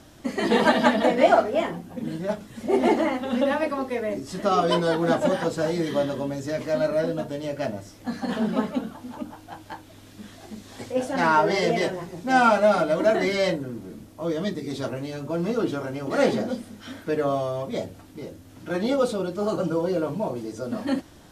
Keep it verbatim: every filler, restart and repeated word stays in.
Te veo bien. Mirá. Mirame como que ves. Yo estaba viendo algunas fotos ahí de cuando comencé acá en la radio, no tenía canas. Eso no, no bien, bien. No, no, laburar bien. Obviamente que ellas reniegan conmigo y yo reniego con ellas. Pero bien, bien. Reniego sobre todo cuando voy a los móviles, ¿o no?